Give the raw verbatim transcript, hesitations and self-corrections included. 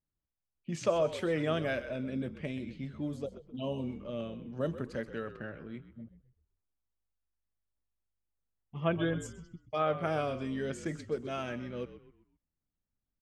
He saw Trae Young at and in the paint. He who's like a known um, rim protector apparently. one hundred sixty-five pounds and you're a six foot nine. You know,